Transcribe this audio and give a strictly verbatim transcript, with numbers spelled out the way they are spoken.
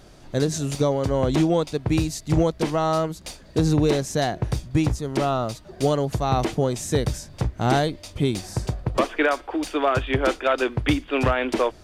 And this is what's going on. You want the beats, you want the rhymes, this is where it's at. Beats and Rhymes, one oh five point six. Alright, peace. Was geht ab, Kusavage? Ihr hört gerade Beats and Rhymes auf